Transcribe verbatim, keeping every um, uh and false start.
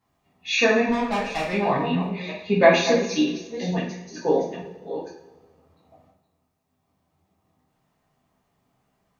Sherman woke up every morning, he brushed his teeth, and went to school.